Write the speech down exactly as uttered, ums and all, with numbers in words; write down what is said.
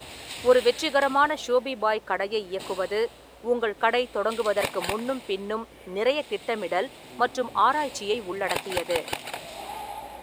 ஒரு வெற்றிகரமான ஷோபி பாய் கடையை இயக்குவது உங்கள் கடை தொடங்குவதற்கு முன்னும் பின்னும் நிறைய திட்டமிடல் மற்றும் ஆராய்ச்சியை உள்ளடக்கியது.